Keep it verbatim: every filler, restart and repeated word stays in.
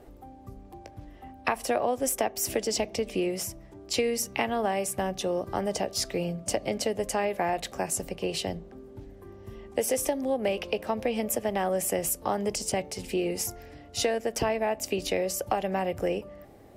After all the steps for detected views, choose Analyze Nodule on the touchscreen to enter the TIRAD classification. The system will make a comprehensive analysis on the detected views, show the TIRAD's features automatically,